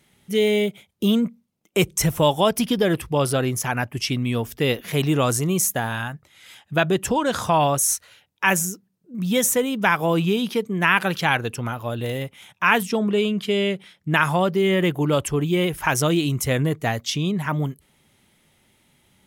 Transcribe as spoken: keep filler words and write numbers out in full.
این اتفاقاتی که داره تو بازار این صنعت تو چین میفته خیلی راضی نیستن و به طور خاص از یه سری وقایعی که نقل کرده تو مقاله، از جمله این که نهاد رگولاتوری فضای اینترنت در چین، همون